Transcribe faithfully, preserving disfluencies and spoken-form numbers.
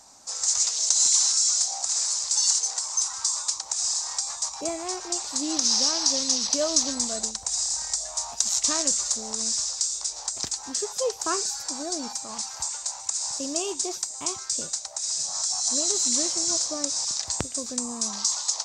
Yeah, that makes these zombies kill somebody. It's kind of cool. You should say thanks to Willy Fox. They made this epic. They made this visual look like people going around.